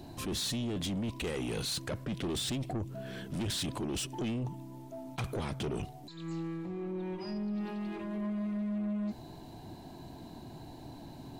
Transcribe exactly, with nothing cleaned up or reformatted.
Profecia de Miqueias, capítulo cinco, versículos um a quatro.